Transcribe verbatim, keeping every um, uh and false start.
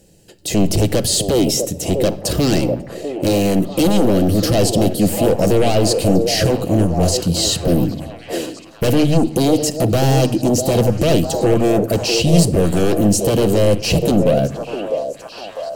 to take up space, to take up time. And anyone who tries to make you feel otherwise can choke on a rusty spoon. Whether you ate a bag instead of a bite, ordered a cheeseburger instead of a chicken bread,